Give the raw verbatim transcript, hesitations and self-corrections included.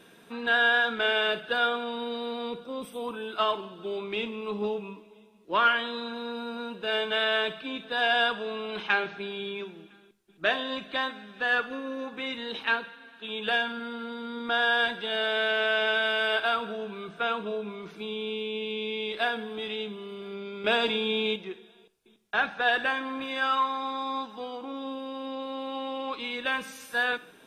ما تنقص الأرض منهم وعندنا كتاب حفيظ بل كذبوا بالحق لما جاءهم فهم في أمر مريج أفلم ينظروا إلى السماء